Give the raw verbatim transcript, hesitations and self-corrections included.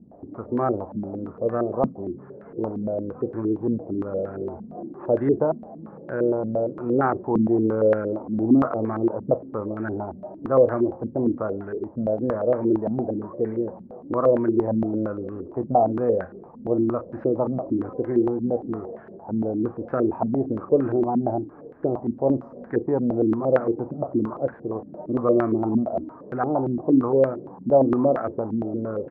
استثمار الفضاء الرقمي والتكنولوجيات الحديثة. نعرف المرأة مع الأسف معناها دورها محتكم في الإسلام هذا، رغم اللي عندها الإمكانيات ورغم اللي القطاع هذايا والاقتصاد الرقمي والتكنولوجيات الاتصال الحديثة كلها معناها تعطي فرص كثير للمرأة وتتأقلم أكثر ربما مع المرأة. العالم كله هو دور المرأة في